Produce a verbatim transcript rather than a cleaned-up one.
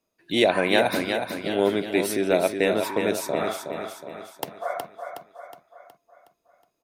E arranhar, um homem precisa apenas começar.